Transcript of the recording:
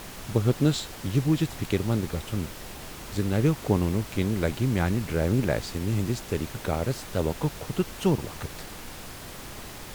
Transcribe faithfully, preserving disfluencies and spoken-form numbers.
بہٕ ہیوتنس یہِ بوٗزِتھ فِكر مند گژھُن زِ نویو قونوٗنو كِنۍ لگہِ میانہِ ڈرایونگ لائسنہِ ہٕندِس طریقہٕ کارس توقع کھۄتہٕ ژوٚر وقت ۔